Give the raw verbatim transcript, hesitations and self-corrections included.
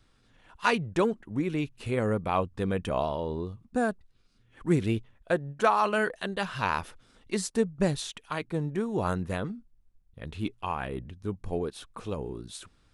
I don't really care about them at all, but really a dollar and a half is the best I can do on them." And he eyed the poet's clothes.